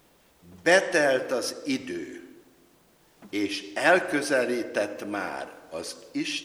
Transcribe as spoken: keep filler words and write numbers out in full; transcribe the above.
Betelt az idő, és elközelített már az Isten